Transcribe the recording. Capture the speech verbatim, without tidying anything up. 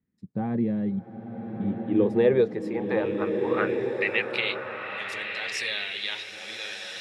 universitaria y, y, y los nervios que siente al, al, al tener que enfrentarse a ya la vida de